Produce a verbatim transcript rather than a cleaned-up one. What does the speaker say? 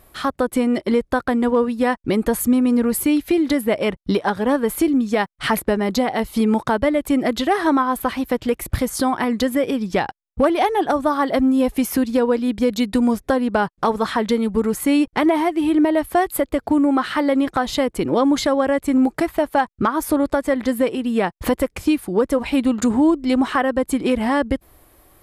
محطة للطاقة النووية من تصميم روسي في الجزائر لأغراض سلمية حسب ما جاء في مقابلة أجراها مع صحيفة الإكسبريسيون الجزائرية. ولأن الأوضاع الأمنية في سوريا وليبيا جد مضطربة، أوضح الجانب الروسي أن هذه الملفات ستكون محل نقاشات ومشاورات مكثفة مع السلطات الجزائرية، فتكثيف وتوحيد الجهود لمحاربة الإرهاب